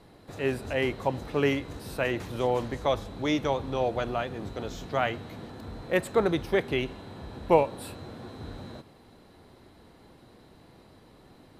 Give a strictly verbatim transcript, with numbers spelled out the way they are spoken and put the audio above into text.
is a complete safe zone because we don't know when lightning's going to strike. It's going to be tricky, but